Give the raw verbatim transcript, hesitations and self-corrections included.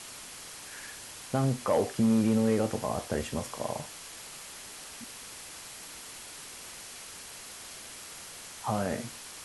なんかお気に入りの映画とかあったりしますか？はい。